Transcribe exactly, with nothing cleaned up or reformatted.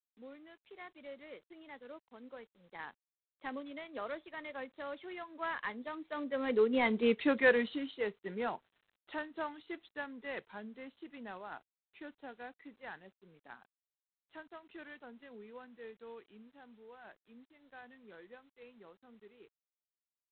몰누피라비르를 승인하도록 권고했습니다. 자문위는 여러 시간에 걸쳐 효용과 안정성 등을 논의한 뒤 표결을 실시했으며 찬성 십삼 대 반대 십이 나와 표차가 크지 않았습니다. 찬성표를 던진 의원들도 임산부와 임신 가능 연령대인 여성들이